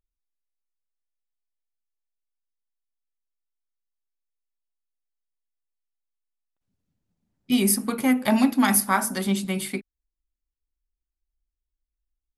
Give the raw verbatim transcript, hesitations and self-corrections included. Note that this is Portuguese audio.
Isso, porque é muito mais fácil da gente identificar